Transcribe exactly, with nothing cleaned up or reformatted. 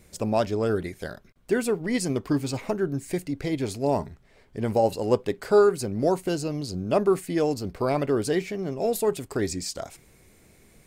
It's the modularity theorem. There's a reason the proof is one hundred fifty pages long. It involves elliptic curves and morphisms and number fields and parameterization and all sorts of crazy stuff.